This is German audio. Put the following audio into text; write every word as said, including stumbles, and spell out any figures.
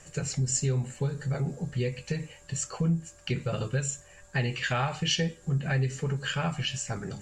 Das Museum Folkwang Objekte des Kunstgewerbes eine graphische und eine fotografische Sammlung.